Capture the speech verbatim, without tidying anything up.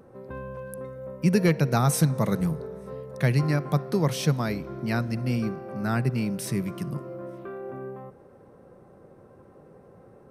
ഇത് കേട്ട ദാസൻ പറഞ്ഞു, കഴിഞ്ഞ പത്തു വർഷമായി ഞാൻ നിന്നെയും നാടിനെയും സേവിക്കുന്നു.